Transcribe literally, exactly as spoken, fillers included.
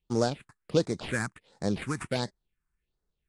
left, click Accept, and switch back